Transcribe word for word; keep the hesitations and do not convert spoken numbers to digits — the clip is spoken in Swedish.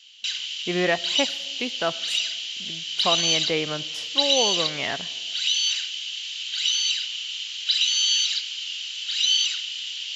Det är ju rätt häftigt att ta ner Damon två gånger.